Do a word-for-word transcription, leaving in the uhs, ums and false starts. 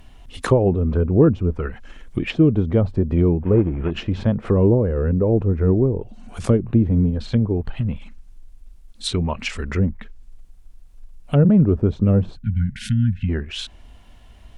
He called and had words with her, which so disgusted the old lady that she sent for a lawyer and altered her will, without leaving me a single penny. So much for drink. I remained with this nurse about five years.